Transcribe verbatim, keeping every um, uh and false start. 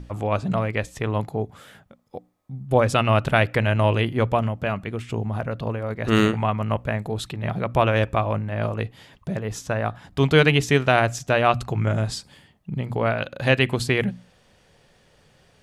vuosina oikeasti silloin, kun voi sanoa, että Räikkönen oli jopa nopeampi kuin Schumacher, oli oikeasti mm. maailman nopein kuski, niin aika paljon epäonnea oli pelissä. Ja tuntui jotenkin siltä, että sitä jatkui myös niin kuin heti, kun siirryttiin